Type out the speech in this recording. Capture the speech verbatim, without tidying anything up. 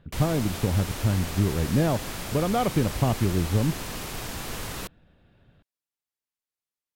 the time. We just don't have the time to do it right now. But I'm not a fan of populism.